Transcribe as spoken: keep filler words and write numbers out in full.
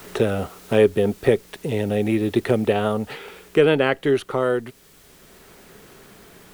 uh, I had been picked and I needed to come down, get an actor's card,